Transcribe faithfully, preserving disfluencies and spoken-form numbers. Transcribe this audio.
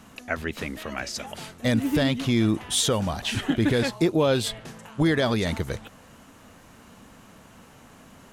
everything for myself. And thank you so much, because it was Weird Al Yankovic.